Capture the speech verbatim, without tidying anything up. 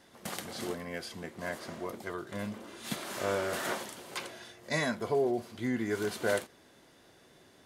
miscellaneous knickknacks and whatever in. Uh, and the whole beauty of this back